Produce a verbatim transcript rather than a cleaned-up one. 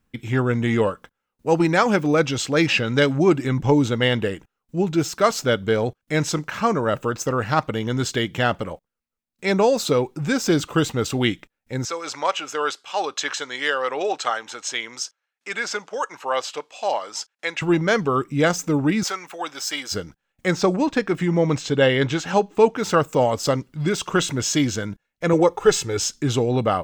here in New York. Well, we now have legislation that would impose a mandate. We'll discuss that bill and some counter efforts that are happening in the state capitol. And also, this is Christmas week, and so as much as there is politics in the air at all times, it seems, it is important for us to pause and to remember, yes, the reason for the season. And so we'll take a few moments today and just help focus our thoughts on this Christmas season and on what Christmas is all about.